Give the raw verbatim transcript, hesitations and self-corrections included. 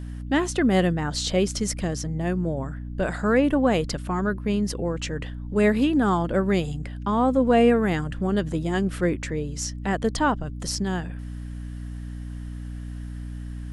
Master Meadow Mouse chased his cousin no more, but hurried away to Farmer Green's orchard, where he gnawed a ring all the way around one of the young fruit trees at the top of the snow.